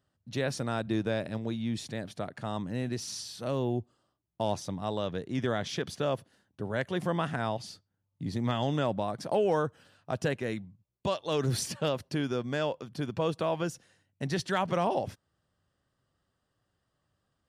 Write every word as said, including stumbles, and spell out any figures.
Jess and I do that, and we use stamps dot com, and it is so awesome. I love it. Either I ship stuff directly from my house using my own mailbox, or I take a buttload of stuff to the mail to the post office and just drop it off.